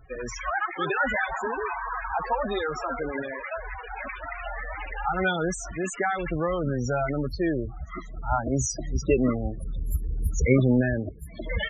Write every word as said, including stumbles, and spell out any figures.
He does have to. I told you there was something in there. I don't know. This this guy with the rose is uh, number two. Uh, he's he's getting me. It's Asian men.